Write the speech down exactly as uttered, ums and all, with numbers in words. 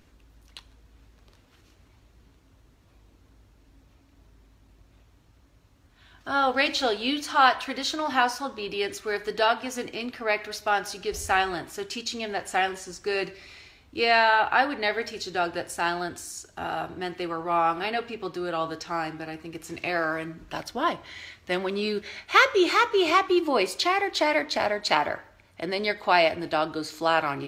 Oh, Rachel, you taught traditional household obedience where if the dog gives an incorrect response, you give silence. So teaching him that silence is good. Yeah, I would never teach a dog that silence uh, meant they were wrong. I know people do it all the time, but I think it's an error, and that's why. Then when you, happy, happy, happy voice, chatter, chatter, chatter, chatter, and then you're quiet and the dog goes flat on you.